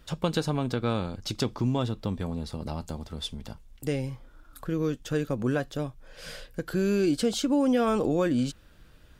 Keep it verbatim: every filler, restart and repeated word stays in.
첫 번째 사망자가 직접 근무하셨던 병원에서 나왔다고 들었습니다. 네. 그리고 저희가 몰랐죠. 그 이천십오 년 오월 이십